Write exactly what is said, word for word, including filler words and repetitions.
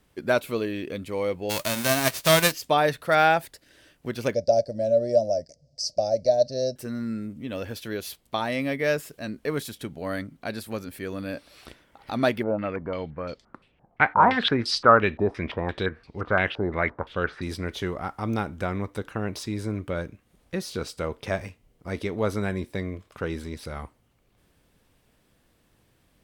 That's really enjoyable. And then I started Spycraft, which is like a documentary on like spy gadgets and you know the history of spying, I guess. And it was just too boring. I just wasn't feeling it. I might give it another go, but I, I actually started Disenchanted, which I actually liked the first season or two. I, I'm not done with the current season, but it's just okay. Like, it wasn't anything crazy, so.